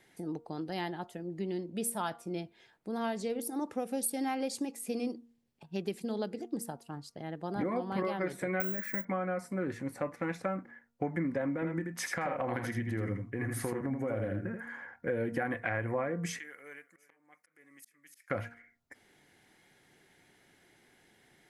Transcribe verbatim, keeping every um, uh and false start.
bu konuda. Yani atıyorum günün bir saatini buna harcayabilirsin ama profesyonelleşmek senin hedefin olabilir mi satrançta? Yani bana Yok normal gelmedi. Profesyonelleşmek manasında değil. Şimdi satrançtan hobimden ben bir çıkar amacı gidiyorum. Benim sorunum bu herhalde. Ee, yani Erva'ya bir şey öğretmiş olmak da benim için bir çıkar.